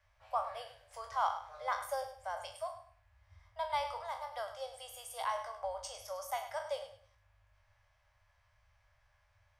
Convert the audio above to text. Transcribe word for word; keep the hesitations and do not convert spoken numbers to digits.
Quảng Ninh, Phú Thọ, Lạng Sơn và Vĩnh Phúc. Năm nay cũng là năm đầu tiên vê xê xê i công bố chỉ số xanh cấp tỉnh.